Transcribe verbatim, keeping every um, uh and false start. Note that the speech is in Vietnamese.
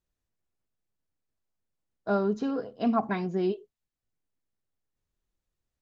Ừ chứ em học ngành gì?